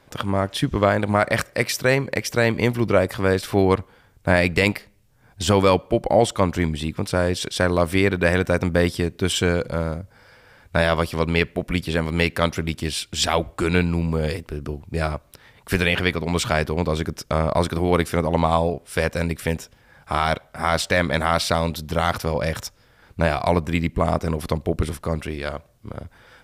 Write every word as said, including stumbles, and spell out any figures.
gemaakt, super weinig, maar echt extreem, extreem invloedrijk geweest voor, nou ja, ik denk, zowel pop als country muziek. Want zij, zij laveerde de hele tijd een beetje tussen, uh, nou ja, wat je wat meer popliedjes en wat meer countryliedjes zou kunnen noemen. Ik bedoel, ja, ik vind het een ingewikkeld onderscheid, hoor. Want als ik het, uh, als ik het hoor, ik vind het allemaal vet en ik vind haar, haar stem en haar sound draagt wel echt, nou ja, alle drie die platen. En of het dan pop is of country, ja, uh,